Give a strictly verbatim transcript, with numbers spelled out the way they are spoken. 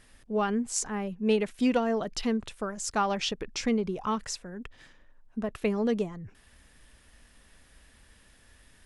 Once I made a futile attempt for a scholarship at Trinity, Oxford, but failed again.